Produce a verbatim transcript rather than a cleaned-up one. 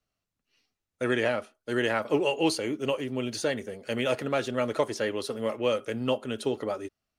They really have. They really have. Also, they're not even willing to say anything. I mean, I can imagine around the coffee table or something at work, they're not going to talk about these